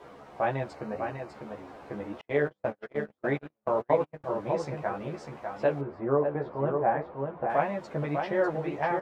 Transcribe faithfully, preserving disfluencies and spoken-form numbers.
Finance Committee, Finance Committee, Committee Chair Senator Grady, a Republican from Mason County, said with zero fiscal impact, the Finance Committee Chair will be asked